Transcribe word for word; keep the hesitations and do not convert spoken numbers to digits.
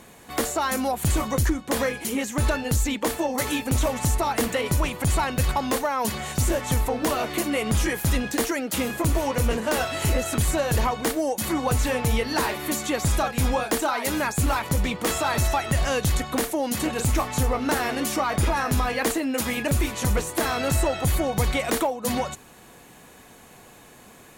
I'm off to recuperate. Here's redundancy before it even chose the starting date. Wait for time to come around, searching for work and then drift into drinking from boredom and hurt. It's absurd how we walk through our journey of life. It's just study, work, die, and that's life to be precise. Fight the urge to conform to the structure of man and try plan my itinerary to feature a stand. And so before I get a golden watch